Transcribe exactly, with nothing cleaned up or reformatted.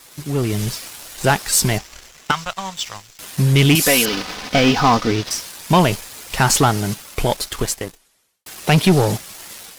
Williams, Zach Smith, Amber Armstrong, Millie Bailey, A. Hargreaves, Molly, Cass Landman, Plot Twisted. Thank you all.